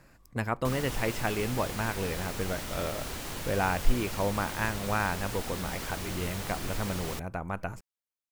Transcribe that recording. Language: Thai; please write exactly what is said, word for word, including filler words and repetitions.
นะครับตรงนี้จะใช้ challenge บ่อยมากเลยนะครับเป็นแบบเออเวลาที่เขามาอ้างว่านะบทกฎหมายขัดหรือแย้งกับรัฐธรรมนูญนะตามมาตรา